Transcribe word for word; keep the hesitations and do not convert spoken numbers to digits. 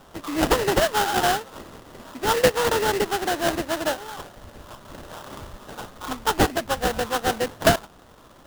जल्दी पकड़ो जल्दी पकड़ो